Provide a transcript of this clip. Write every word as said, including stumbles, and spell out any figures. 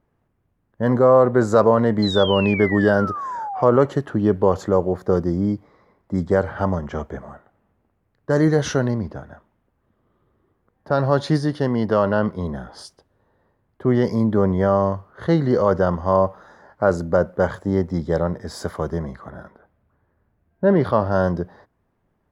انگار به زبان بی زبانی بگویند حالا که توی باطلاق افتاده ای دیگر همانجا بمان. دلیلش را نمیدانم. تنها چیزی که میدانم این است: توی این دنیا خیلی آدم‌ها از بدبختی دیگران استفاده می‌کنند. نمی‌خواهند